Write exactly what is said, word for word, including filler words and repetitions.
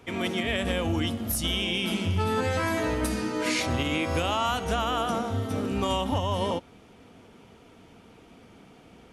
Мне уйти, шли года, но